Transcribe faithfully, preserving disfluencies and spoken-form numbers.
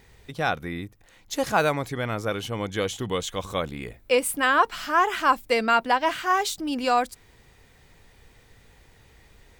کردید؟ چه خدماتی به نظر شما جاش تو باشگاه خالیه؟ اسنپ هر هفته مبلغ هشت میلیارد